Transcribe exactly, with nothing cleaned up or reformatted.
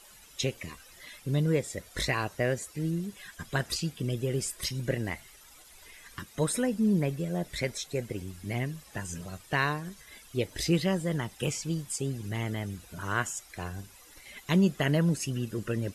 čeká. Jmenuje se Přátelství a patří k neděli stříbrné. A poslední neděle před Štědrým dnem, ta zlatá, je přiřazena ke svíci jménem Láska. Ani ta nemusí být úplně